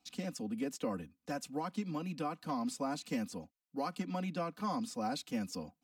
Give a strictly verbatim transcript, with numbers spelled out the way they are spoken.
cancel to get started. That's rocketmoney.com slash cancel. rocketmoney.com slash cancel.